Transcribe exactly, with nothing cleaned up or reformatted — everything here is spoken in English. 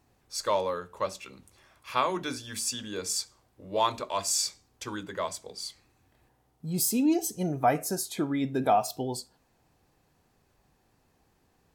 Scholar question. How does Eusebius want us to read the Gospels? Eusebius invites us to read the Gospels